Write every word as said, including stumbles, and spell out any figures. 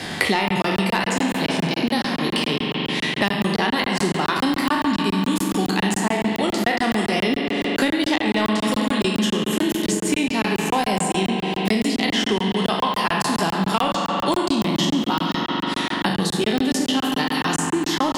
kleinräumiger als ein flächendeckender Hurricane. Dank moderner Isobarenkarten, die den Luftdruck anzeigen, und Wettermodellen können Michaela und ihre Kollegen schon fünf bis zehn Tage vorher sehen, wenn sich ein Sturm oder Orkan zusammenbraut und die Menschen warnen. Atmosphärenwissenschaftler Carsten schaut